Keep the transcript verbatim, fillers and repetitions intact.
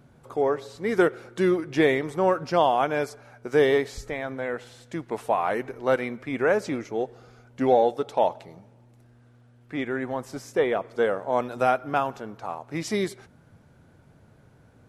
Of course, neither do James nor John, as they stand there stupefied, letting Peter, as usual, do all the talking. Peter, he wants to stay up there on that mountaintop. He sees